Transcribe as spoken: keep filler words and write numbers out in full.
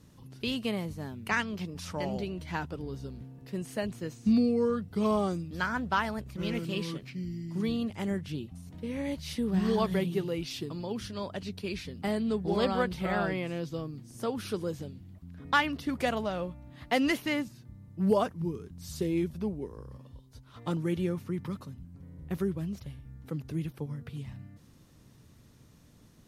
Veganism. Gun control. Ending capitalism. Consensus. More guns. Nonviolent communication. Energy. Green energy. Spirituality. More regulation. Emotional education. And the war Libertarianism. On drugs. Socialism. I'm Tukettalo, and this is What Would Save the World on Radio Free Brooklyn every Wednesday from three to four p.m.